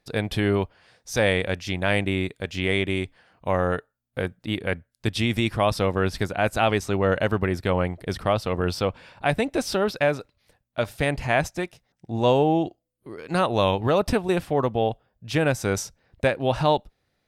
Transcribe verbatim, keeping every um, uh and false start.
into, say, a G ninety, a G eighty, or a, a, the G V crossovers, because that's obviously where everybody's going, is crossovers. So I think this serves as a fantastic low, not low, relatively affordable Genesis that will help